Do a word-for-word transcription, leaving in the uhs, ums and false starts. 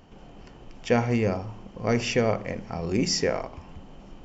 Cahaya Raisya and Arissa